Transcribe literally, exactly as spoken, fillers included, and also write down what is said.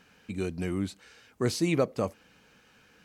Good news. Receive up to